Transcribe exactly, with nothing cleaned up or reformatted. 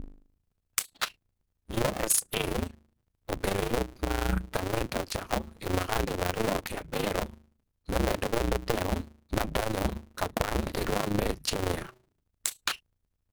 U S A obedo ma tamento chao e mahali wario ke bero memedo lutero madonyo kapwan irwame chinia